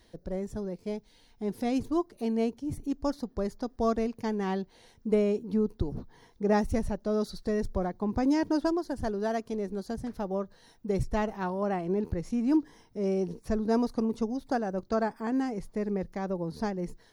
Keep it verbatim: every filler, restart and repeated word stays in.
de Prensa U D G en Facebook, en X y por supuesto por el canal de YouTube. Gracias a todos ustedes por acompañarnos. Vamos a saludar a quienes nos hacen favor de estar ahora en el Presidium. Eh, saludamos con mucho gusto a la doctora Ana Esther Mercado González,